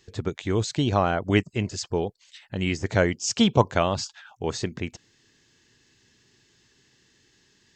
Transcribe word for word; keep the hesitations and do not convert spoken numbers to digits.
to book your ski hire with Intersport and use the code SKIPODCAST or simply